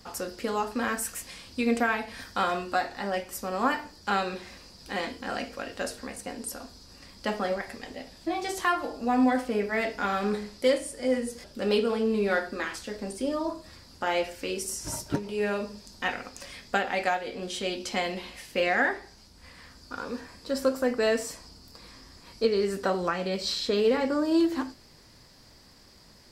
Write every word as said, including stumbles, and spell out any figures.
Lots of peel off masks you can try, um, but I like this one a lot, um, and I like what it does for my skin, so definitely recommend it. And I just have one more favorite. Um, this is the Maybelline New York Master Conceal by Face Studio. I don't know, but I got it in shade ten Fair. Um, just looks like this. It is the lightest shade, I believe.